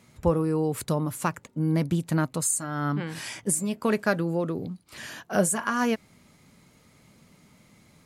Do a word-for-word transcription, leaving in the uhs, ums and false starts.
podporuju v tom fakt nebýt na to sám. Hmm. Z několika důvodů. Za A je